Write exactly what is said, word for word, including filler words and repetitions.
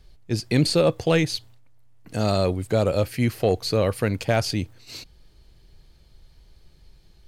is IMSA a place? Uh, we've got a, a few folks. Uh, our friend Cassie